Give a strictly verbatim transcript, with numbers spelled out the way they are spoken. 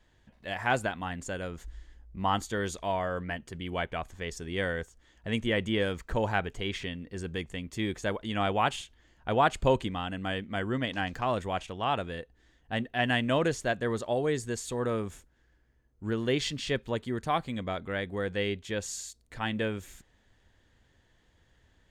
has that mindset of monsters are meant to be wiped off the face of the earth. I think the idea of cohabitation is a big thing too, because I, you know, I watch I watch Pokemon, and my, my roommate and I in college watched a lot of it, and and I noticed that there was always this sort of relationship, like you were talking about, Greg, where they just kind of